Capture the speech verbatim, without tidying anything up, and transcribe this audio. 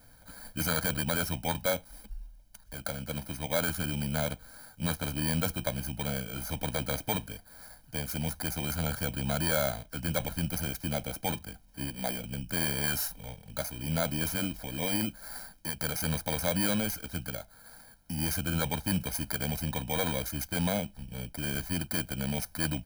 Y esa energía primaria soporta el calentar nuestros hogares, el iluminar nuestras viviendas, pero también supone, soporta el transporte. Pensemos que sobre esa energía primaria el treinta por ciento se destina al transporte, y mayormente es gasolina, diésel, fuel oil, eh, querosenos para los aviones, etcétera. Y ese treinta por ciento, si queremos incorporarlo al sistema, eh, quiere decir que tenemos que duplicar